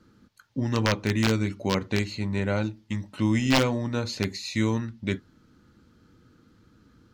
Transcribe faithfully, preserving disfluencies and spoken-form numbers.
Una batería del cuartel general incluía una sección de